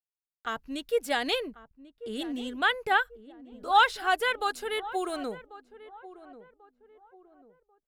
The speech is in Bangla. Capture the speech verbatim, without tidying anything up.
আপনি কি জানেন এই নির্মাণটা দশ হাজার বছরের পুরনো?